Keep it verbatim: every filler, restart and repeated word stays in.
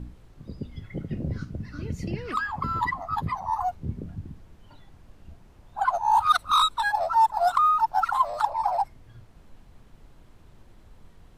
He's here.